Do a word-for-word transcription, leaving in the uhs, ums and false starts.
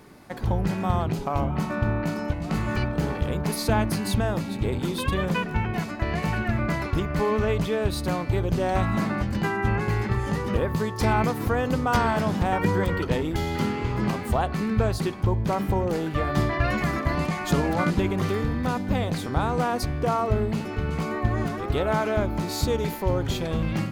Back home to Mon Park. Ain't the sights and smells you get used to. People, they just don't give a damn. But every time a friend of mine will have a drink at eight, I'm flat and busted, booked by four a.m. So I'm digging through my pants for my last dollar to get out of the city for a change.